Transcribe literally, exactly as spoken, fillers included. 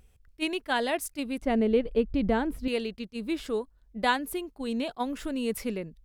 তিনি Colors TV চ্যানেলের একটি dance reality TV show, dancing কুইনে অংশ নিয়েছিলেন।